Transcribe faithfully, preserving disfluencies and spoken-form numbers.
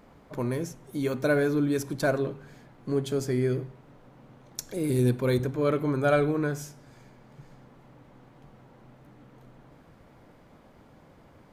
japonés y otra vez volví a escucharlo mucho seguido. Eh, de por ahí te puedo recomendar algunas.